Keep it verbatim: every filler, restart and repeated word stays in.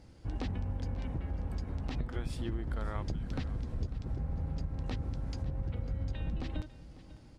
Красивый кораблик.